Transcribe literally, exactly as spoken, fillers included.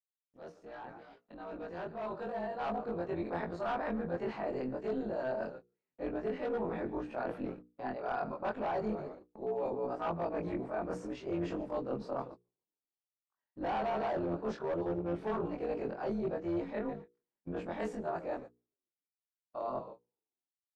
بس يعني انما الباتيهات بقى وكده يعني لا ممكن باتيه بيجي بحب بصراحه بحب الباتيه الحادق الباتيه ال- الباتيه الحلو ما بحبوش مش عارف ليه يعني ب- ب- باكله عادي و- وساعات بقى بجيبه فاهم بس مش ايه مش المفضل بصراحه. لا لا لا اللي من الكشك ولا اللي من الفرن كده كده اي باتيه حلو مش بحس ان ده مكانه. اه